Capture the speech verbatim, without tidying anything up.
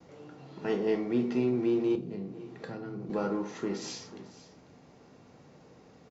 I Am meeting Minnie At Kallang Bahru First